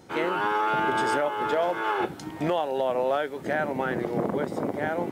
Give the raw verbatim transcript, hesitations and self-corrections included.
again, which has helped the job. Not a lot of local cattle, mainly all western cattle.